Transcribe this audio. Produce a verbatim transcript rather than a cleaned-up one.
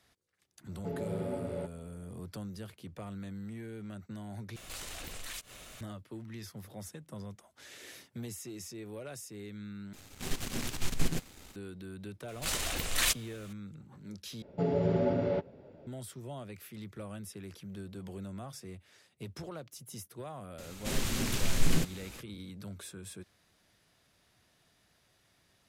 Donc, euh, autant te dire qu'il parle même mieux maintenant anglais. On a un peu oublié son français de temps en temps. Mais c'est, c'est voilà, c'est de, de, de talent qui, euh, qui souvent avec Philippe Lawrence et l'équipe de, de Bruno Mars. Et, et pour la petite histoire, euh, voilà, il a, il a écrit donc ce, ce